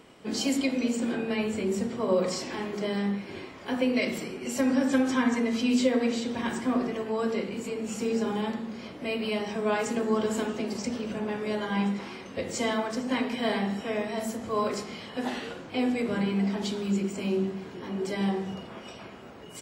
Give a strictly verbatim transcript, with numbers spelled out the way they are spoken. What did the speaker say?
She's given me some amazing support, and uh, I think that some, sometimes in the future we should perhaps come up with an award that is in Sue's honour, maybe a Horizon Award or something, just to keep her memory alive. But uh, I want to thank her for her support of everybody in the country music scene, and um,